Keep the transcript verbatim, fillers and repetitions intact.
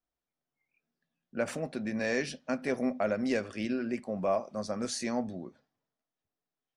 La fonte des neiges interrompt à la mi-avril les combats dans un océan boueux.